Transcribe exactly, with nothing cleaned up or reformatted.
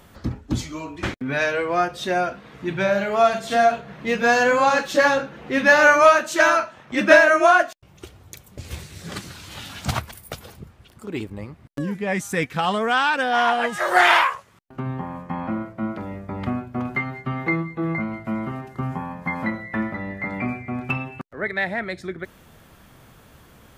What you gonna do? You better watch out, you better watch out, you better watch out, you better watch out, you better watch. Good evening. You guys say Colorado. I reckon that hat makes you look a bit.